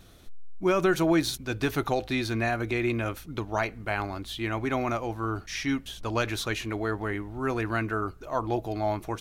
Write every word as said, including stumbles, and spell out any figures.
Well, there's always the difficulties in navigating of the right balance. You know, we don't want to overshoot the legislation to where we really render our local law enforcement